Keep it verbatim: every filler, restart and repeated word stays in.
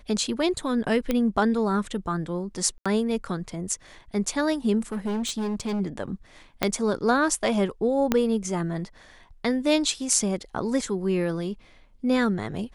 And she went on opening bundle after bundle, displaying their contents, and telling him for whom she intended them, until at last they had all been examined. And then she said, a little wearily, "Now, mammy,